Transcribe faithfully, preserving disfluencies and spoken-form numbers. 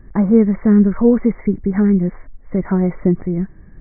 "I hear the sound of horses' feet behind us," said Hyacinthia.